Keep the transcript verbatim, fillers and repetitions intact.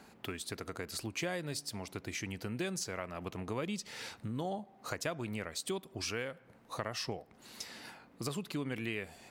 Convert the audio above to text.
То есть это какая-то случайность, может, это еще не тенденция, рано об этом говорить, но хотя бы не растет уже хорошо. За сутки умерли